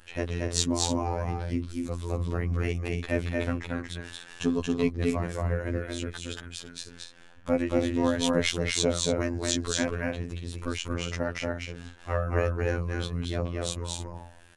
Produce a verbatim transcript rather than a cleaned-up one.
Headed small-eyed youth of lumbering make heavy countenances to look dignified under circumstances. But it is more especially so when superadded these personal attractions are red nose and yellow small.